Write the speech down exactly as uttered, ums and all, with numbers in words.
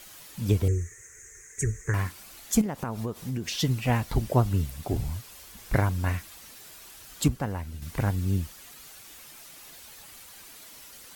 Giờ đây, chúng ta chính là tạo vật được sinh ra thông qua miệng của Brahma. Chúng ta là những Brahmin.